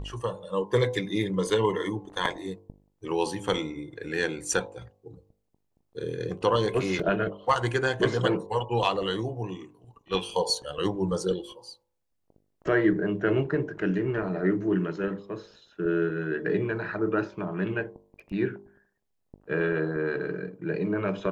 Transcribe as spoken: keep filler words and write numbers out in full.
شوف انا أنا قلت لك الايه المزايا والعيوب بتاع الايه الوظيفه اللي هي الثابته الحكوميه. آه، انت رايك بص ايه؟ انا وبعد كده بص هكلمك انا برضو على العيوب وال- للخاص، يعني العيوب والمزايا للخاص. طيب انت ممكن تكلمني على العيوب والمزايا الخاص، آه، لان انا حابب اسمع منك كتير، آه، لان انا بصراحة